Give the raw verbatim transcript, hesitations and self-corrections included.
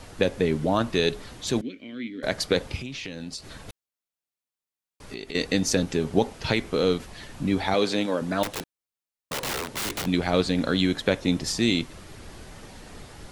that they wanted. So what are your expectations I- incentive? What type of new housing or amount of new housing are you expecting to see?